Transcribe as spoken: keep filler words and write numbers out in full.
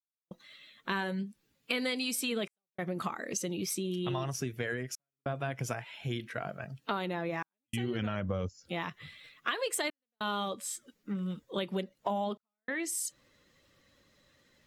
Um, and then you see like driving cars, and you see. I'm honestly very excited about that because I hate driving. Oh, I know, yeah. You and I both. Yeah, I'm excited about like when all cars